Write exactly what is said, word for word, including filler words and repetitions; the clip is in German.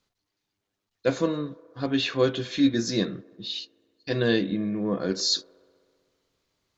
Davon habe ich heute viel gesehen. Ich kenne ihn nur als